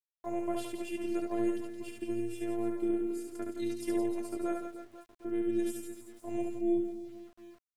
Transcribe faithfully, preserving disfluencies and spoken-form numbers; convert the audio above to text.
Amaçlı bir şekilde paya gitmiş bir şey olarak görebilirsiniz. Tabii ilk yıl olmasa da görebilirsiniz. Ama bu